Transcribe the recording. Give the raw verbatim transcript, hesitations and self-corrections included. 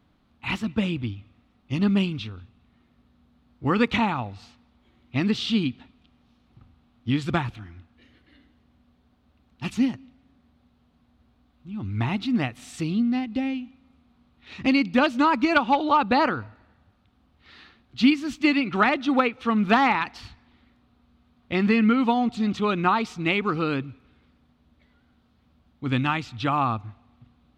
as a baby in a manger, where the cows and the sheep use the bathroom. That's it. Can you imagine that scene that day? And it does not get a whole lot better. Jesus didn't graduate from that and then move on to, into a nice neighborhood with a nice job